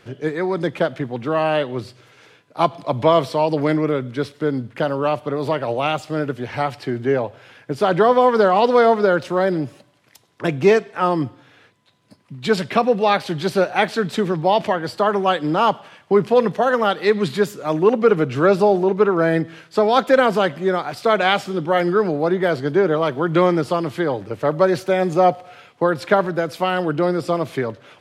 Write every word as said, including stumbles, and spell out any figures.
It, it wouldn't have kept people dry. It was up above, so all the wind would have just been kind of rough, but it was like a last minute if you have to deal. And so I drove over there, all the way over there. It's raining. I get um, just a couple blocks or just an exit or two from ballpark. It started lighting up. When we pulled in the parking lot, it was just a little bit of a drizzle, a little bit of rain. So I walked in, I was like, you know, I started asking the bride and groom, well, what are you guys going to do? They're like, we're doing this on the field. If everybody stands up where it's covered, that's fine. We're doing this on a field.